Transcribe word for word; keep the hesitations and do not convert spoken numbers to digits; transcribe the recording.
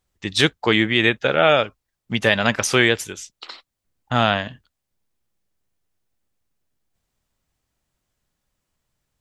で、じゅっこ指入れたら、みたいな、なんかそういうやつです。はい。